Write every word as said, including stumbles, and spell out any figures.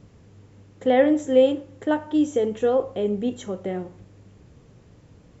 Clarence Lane Clarke Quay Central and Beach Hotel